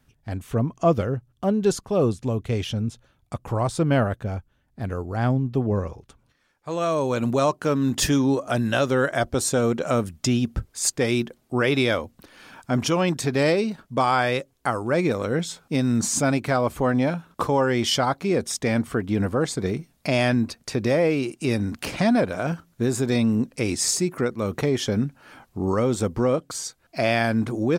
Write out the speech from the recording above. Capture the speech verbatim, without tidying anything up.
and from other, undisclosed locations across America and around the world. Hello, and welcome to another episode of Deep State Radio. I'm joined today by our regulars in sunny California, Kori Schake at Stanford University, and today in Canada, visiting a secret location, Rosa Brooks. And with